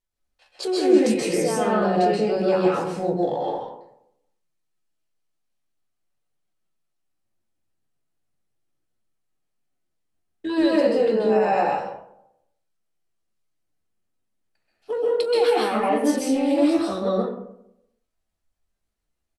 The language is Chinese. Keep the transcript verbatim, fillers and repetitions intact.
就是指向了这个养父母。对对对，对孩子其实是很